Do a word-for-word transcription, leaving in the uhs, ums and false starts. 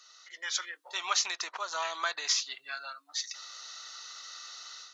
Guinée-Solienne. Moi, ce n'était pas un mal d'essier.